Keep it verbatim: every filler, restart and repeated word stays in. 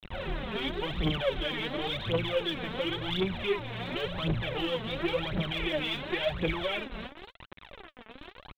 Con señor alcalde provisorio del sector de Buyunque, los pantaneros hicieron la familia de irse a este lugar.